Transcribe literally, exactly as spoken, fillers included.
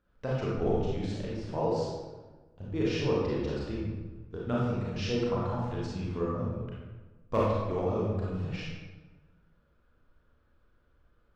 That report you say is false, and be assured, dear Justine, that nothing can shake my confidence in you for a moment, but your own confession.